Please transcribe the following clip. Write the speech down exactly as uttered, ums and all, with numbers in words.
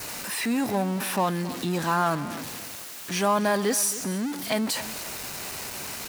Führung von Iran. Journalisten ent